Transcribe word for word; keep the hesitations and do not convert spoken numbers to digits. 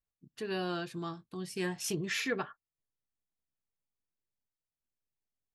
这个什么东西啊，形式吧。